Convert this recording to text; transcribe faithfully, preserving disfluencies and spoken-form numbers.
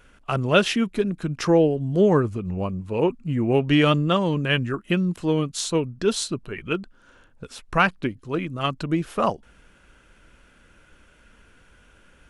Unless you can control more than one vote, you will be unknown and your influence so dissipated as practically not to be felt.